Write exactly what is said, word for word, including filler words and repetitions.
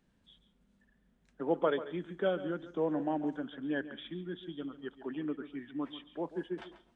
Εγώ παραιτήθηκα διότι το όνομά μου ήταν σε μια επισύνδεση για να διευκολύνω το χειρισμό της υπόθεσης